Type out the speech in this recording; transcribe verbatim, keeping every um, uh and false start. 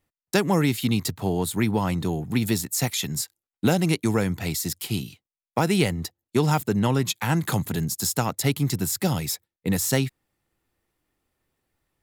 Don't worry if you need to pause, rewind, or revisit sections. Learning at your own pace is key. By the end, you'll have the knowledge and confidence to start taking to the skies in a safe,